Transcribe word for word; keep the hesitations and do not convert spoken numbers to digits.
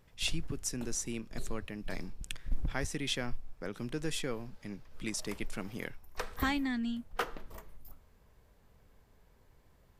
She puts in the same effort and time. Hi Sirisha, welcome to the show and please take it from here. Hi Nani.